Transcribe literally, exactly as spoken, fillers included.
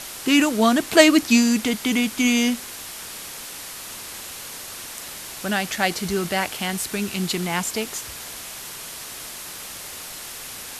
They don't want to play with you. Da, da, da, da. When I tried to do a back handspring in gymnastics,